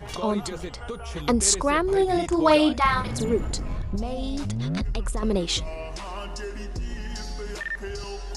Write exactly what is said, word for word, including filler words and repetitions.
onto it, and scrambling a little way down its root, made an examination.